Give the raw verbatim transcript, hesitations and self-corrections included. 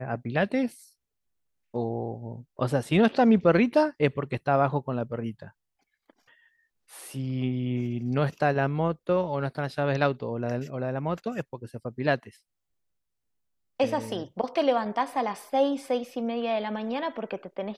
a Pilates? O, o sea, si no está mi perrita, es porque está abajo con la perrita. Si no está la moto o no están las llaves del auto o la, del- o la de la moto, es porque se fue a Pilates. Es Eh, así, vos te levantás a las seis, seis y media de la mañana porque te tenés